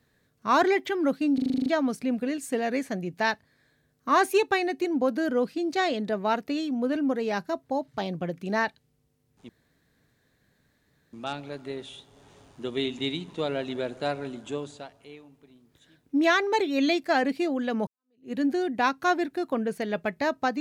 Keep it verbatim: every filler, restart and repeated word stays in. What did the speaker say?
ஆறு லட்சம் ரோஹிஞ்சா முஸ்லிம்களில் சிலரை சந்தித்தார். ஆசிய பயணத்தின் போது ரோஹிஞ்சா என்ற வார்த்தையை முதல் முறையாக போப் பயன்படுத்தினார். மியான்மர் எல்லைக்கு அருகே உள்ள முகாமில் இருந்து டாக்காவிற்கு கொண்டு செல்லப்பட்ட